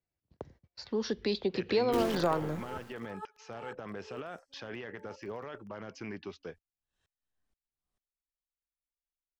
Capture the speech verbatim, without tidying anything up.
Слушать песню Кипелова «Жанна». Management zaharretan bezala, sariak eta zigorrak banatzen dituzte.